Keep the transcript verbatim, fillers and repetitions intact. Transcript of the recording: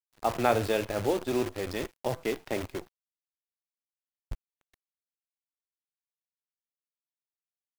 अपना रिजल्ट है वो जरूर भेजें। Okay, thank you.